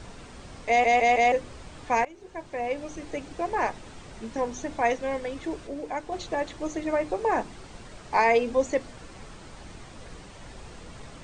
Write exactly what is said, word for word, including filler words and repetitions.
é, é, faz o café e você tem que tomar. Então você faz normalmente o, a quantidade que você já vai tomar. Aí você